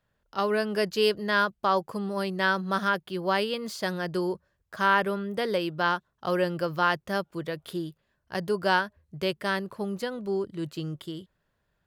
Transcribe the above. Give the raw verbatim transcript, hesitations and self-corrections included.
ꯑꯧꯔꯪꯒꯖꯦꯕꯅ ꯄꯥꯎꯈꯨꯝ ꯑꯣꯏꯅ ꯃꯍꯥꯛꯀꯤ ꯋꯥꯌꯦꯟꯁꯪ ꯑꯗꯨ ꯈꯥ ꯔꯣꯝꯗ ꯂꯩꯕ ꯑꯧꯔꯪꯒꯕꯥꯗꯇ ꯄꯨꯔꯛꯈꯤ, ꯑꯗꯨꯒ ꯗꯦꯛꯀꯥꯟ ꯈꯣꯡꯖꯪꯕꯨ ꯂꯨꯆꯤꯡꯈꯤ꯫